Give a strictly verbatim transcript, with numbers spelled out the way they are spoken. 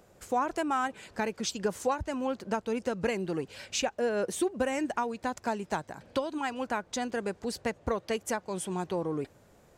foarte mari, care câștigă foarte mult datorită brandului. Și uh, sub brand a uitat calitatea. Tot mai mult accent trebuie pus pe protecția consumatorului.